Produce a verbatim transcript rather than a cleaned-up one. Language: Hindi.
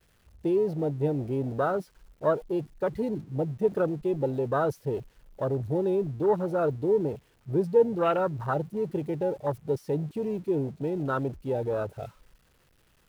तेज मध्यम गेंदबाज और एक कठिन मध्य क्रम के बल्लेबाज थे और उन्होंने दो हज़ार दो में विज़डन द्वारा भारतीय क्रिकेटर ऑफ़ द सेंचुरी के रूप में नामित किया गया था।